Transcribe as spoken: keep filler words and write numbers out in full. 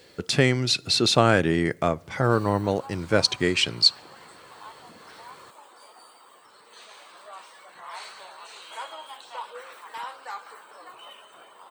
the Thames Society of Paranormal Investigations.